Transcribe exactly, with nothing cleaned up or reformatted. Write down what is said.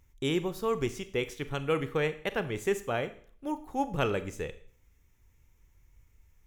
এই বছৰ বেছি টেক্স ৰিফাণ্ডৰ বিষয়ে এটা মেছেজ পাই মোৰ খুব ভাল লাগিছে।